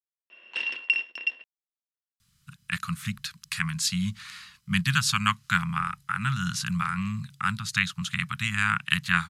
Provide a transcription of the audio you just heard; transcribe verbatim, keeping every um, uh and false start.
af konflikt, kan man sige. Men det, der så nok gør mig anderledes end mange andre statskundskaber, det er, at jeg